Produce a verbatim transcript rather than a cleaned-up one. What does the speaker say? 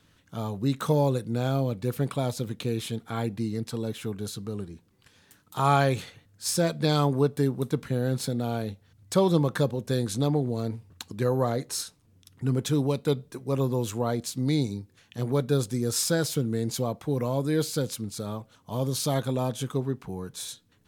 Uh, we call it now a different classification, I D, intellectual disability. I sat down with the with the parents and I told them a couple things. Number one, their rights. Number two, what the what do those rights mean? And what does the assessment mean? So I pulled all the assessments out, all the psychological reports.